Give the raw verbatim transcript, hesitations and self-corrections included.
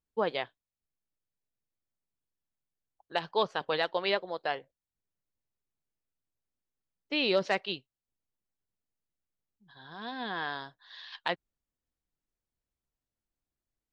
Tú allá. Las cosas, pues la comida como tal. Sí, o sea, aquí. Ah,